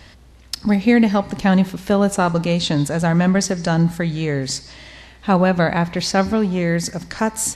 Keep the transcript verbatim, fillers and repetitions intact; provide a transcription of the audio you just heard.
We're here to help the county fulfill its obligations, as our members have done for years. However, after several years of cuts